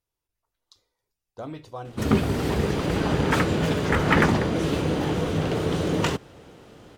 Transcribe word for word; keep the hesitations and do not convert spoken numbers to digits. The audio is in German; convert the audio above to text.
Damit waren die